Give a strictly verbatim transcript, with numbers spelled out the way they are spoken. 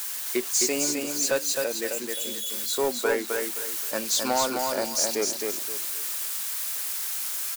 It seemed such a little thing, so bright and small and still.